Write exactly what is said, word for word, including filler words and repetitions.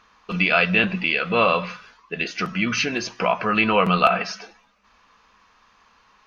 of the identity above, the distribution is properly normalized.